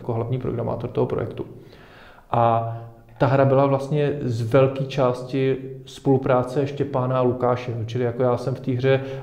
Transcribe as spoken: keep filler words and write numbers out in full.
jako hlavní programátor toho projektu. A ta hra byla vlastně z velké části spolupráce Štěpána a Lukáše, čili jako já jsem v té hře